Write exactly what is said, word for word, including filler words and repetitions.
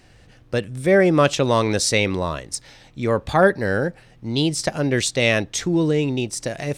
but very much along the same lines. Your partner needs to understand tooling, needs to